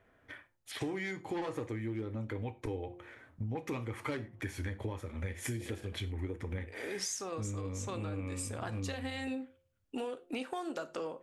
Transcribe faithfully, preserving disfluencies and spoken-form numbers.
そういう怖さというよりは、なんかもっと、もっとなんか深いですね、怖さがね、羊たちの沈黙だとね。そうそう、そうなんですよ。あっちらへんも、日本だと、